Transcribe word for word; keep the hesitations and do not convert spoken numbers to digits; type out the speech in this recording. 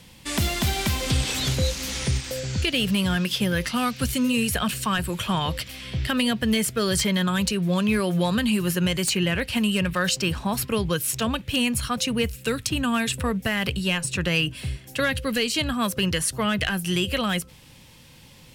Good evening, I'm Michaela Clark with the news at five o'clock. Coming up in this bulletin, a ninety-one-year-old woman who was admitted to Letterkenny University Hospital with stomach pains had to wait thirteen hours for a bed yesterday. Direct provision has been described as legalised